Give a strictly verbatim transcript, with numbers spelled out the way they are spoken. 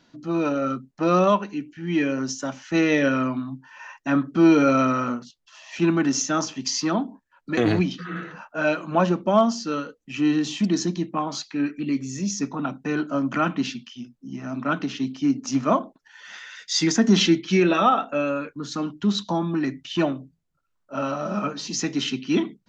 un peu euh, peur et puis euh, ça fait euh, un peu euh, film de science-fiction. Mais Mhm. oui, euh, moi je pense, euh, je suis de ceux qui pensent qu'il existe ce qu'on appelle un grand échiquier. Il y a un grand échiquier divin. Sur cet échiquier-là, euh, nous sommes tous comme les pions euh, sur cet échiquier.